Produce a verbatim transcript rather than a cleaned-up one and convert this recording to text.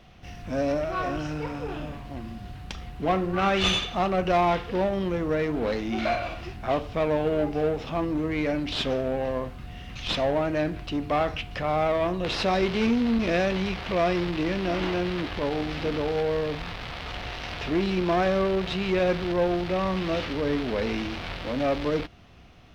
Uh, one night on a dark, lonely railway, our fellow both hungry and sore, saw an empty boxed car on the siding, and he climbed in and then closed the door. Three miles he had rode on that railway when a break